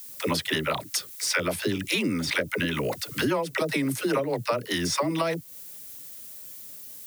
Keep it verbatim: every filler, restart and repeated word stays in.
och skriver att Sellafield In släpper ny låt. Vi har spelat in fyra låtar i Sunlight.